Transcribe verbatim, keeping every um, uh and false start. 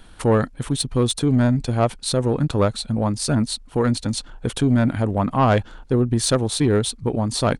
For if we suppose two men to have several intellects and one sense, for instance, if two men had one eye, there would be several seers, but one sight.